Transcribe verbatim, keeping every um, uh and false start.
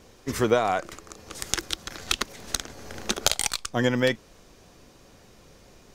For that, I'm going to make